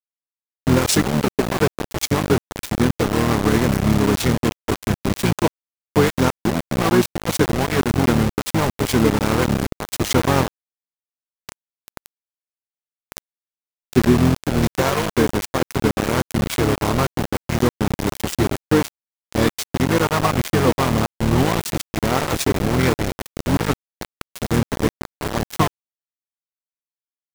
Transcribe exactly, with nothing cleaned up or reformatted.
La segunda toma de posesión del presidente Ronald Reagan en mil novecientos ochenta y cinco fue la última vez que una ceremonia de juramentación fue celebrada en un espacio cerrado. Según un comunicado del despacho de Barack y Michelle Obama compartido con el Associated Press, la ex primera dama Michelle Obama no asistirá a la ceremonia de investidura del presidente Donald Trump.